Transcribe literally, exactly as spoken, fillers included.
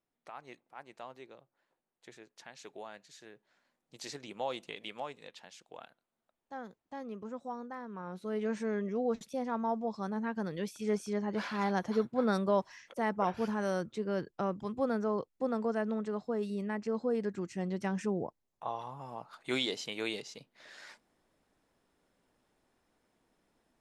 打你把你当这个就是铲屎官，只是你只是礼貌一点，礼貌一点的铲屎官。但但你不是荒诞吗？所以就是如果线上猫薄荷，那它可能就吸着吸着它就嗨了，它就不能够再保护它的这个呃不不能够不能够再弄这个会议，那这个会议的主持人就将是我。哦，有野心，有野心。